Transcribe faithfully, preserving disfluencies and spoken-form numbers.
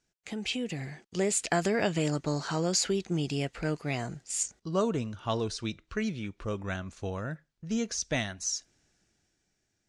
Computer. List other available Holosuite media programs. Loading Holosuite preview program for The Expanse.